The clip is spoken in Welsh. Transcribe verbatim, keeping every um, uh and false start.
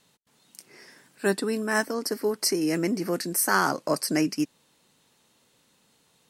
Rydw i'n meddwl dy fod ti yn mynd i fod yn sâl o't wneud i.